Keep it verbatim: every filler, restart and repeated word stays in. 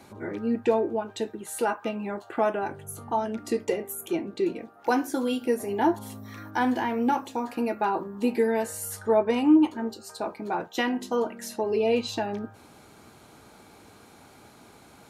You don't want to be slapping your products onto dead skin, do you? Once a week is enough, and I'm not talking about vigorous scrubbing, I'm just talking about gentle exfoliation.